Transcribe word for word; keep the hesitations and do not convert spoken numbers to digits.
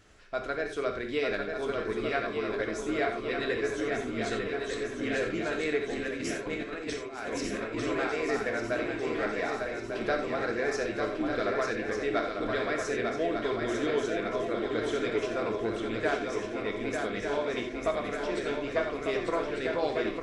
Attraverso la preghiera, l'incontro quotidiano con l'Eucaristia e nelle persone più bisognose, il rimanere con Cristo, il rimanere per andare incontro agli altri. Citando Madre Teresa di Calcutta, la quale ripeteva: dobbiamo essere molto orgogliosi della nostra vocazione che ci dà l'opportunità di servire Cristo nei poveri, Papa Francesco ha indicato che è proprio nei poveri